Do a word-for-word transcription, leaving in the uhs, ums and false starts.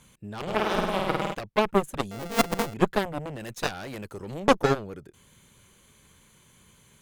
நம்ம தப்பா பேசுற இந்தியர்களும் இருக்காங்கன்னு நினைச்சா எனக்கு ரொம்ப கோபம் வருது.